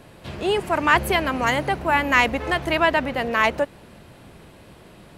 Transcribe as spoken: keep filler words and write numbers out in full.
И информација на младите која е најбитна треба да биде најточна.